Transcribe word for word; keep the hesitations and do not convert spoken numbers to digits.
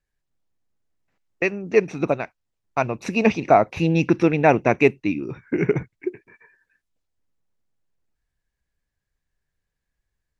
全然続かない。あの、次の日から筋肉痛になるだけっていう。